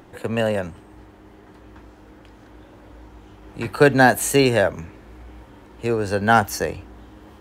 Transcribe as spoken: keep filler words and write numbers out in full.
Chameleon. You could not see him. He was a Nazi.